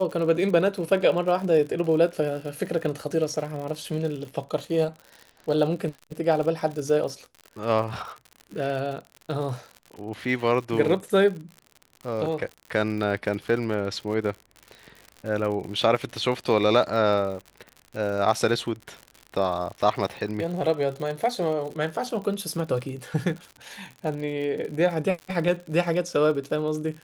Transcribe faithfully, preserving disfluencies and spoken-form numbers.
كانوا بادئين بنات وفجأة مرة واحدة يتقلبوا ولاد، ف- فالفكرة كانت خطيرة الصراحة، معرفش مين اللي فكر فيها ولا ممكن تيجي على بال حد ازاي اصلا. اه اه اه وفي برضو. جربت طيب. اه اه ك- كان كان فيلم اسمه ايه ده، آه، لو مش عارف انت شفته ولا لا، آه، آه، عسل اسود، بتاع بتاع احمد حلمي. يا نهار ابيض، ما ينفعش ما, ما ينفعش ما كنتش سمعته اكيد. يعني دي دي حاجات دي حاجات ثوابت، فاهم قصدي.